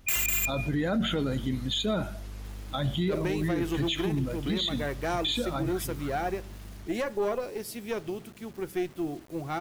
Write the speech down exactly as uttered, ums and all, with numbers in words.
Também vai resolver um grande problema, gargalo, segurança viária. E agora esse viaduto que o prefeito Conrado